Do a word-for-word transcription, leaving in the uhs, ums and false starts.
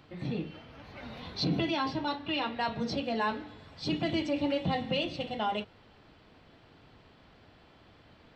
শিবপ্রীতি আসা মাত্রই আমরা বুঝে গেলাম শিবপ্রীতি যেখানে থাকবে সেখানে অনেক